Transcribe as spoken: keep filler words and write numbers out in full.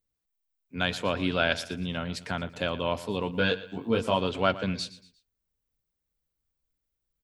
nice while he lasted. You know, he's kind of tailed off a little bit with all those weapons.